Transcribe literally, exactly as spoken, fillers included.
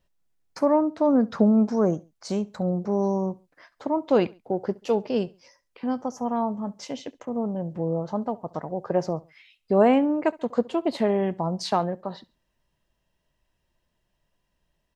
토론토는 동부에 있지. 동부, 토론토 있고 그쪽이 캐나다 사람 한 칠십 퍼센트는 모여 산다고 하더라고. 그래서 여행객도 그쪽이 제일 많지 않을까 싶.